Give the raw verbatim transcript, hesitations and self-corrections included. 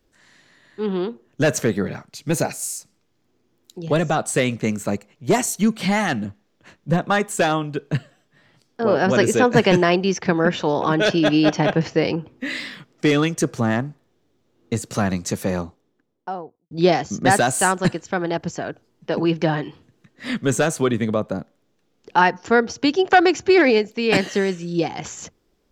Mm-hmm. Let's figure it out. Miss S. Yes. What about saying things like, yes, you can? That might sound... Oh, what, I was like, it, it sounds like a nineties commercial on T V type of thing. Failing to plan is planning to fail. Oh, yes. Miss That S? Sounds like it's from an episode that we've done. Miss S, what do you think about that? I, from speaking from experience, the answer is yes.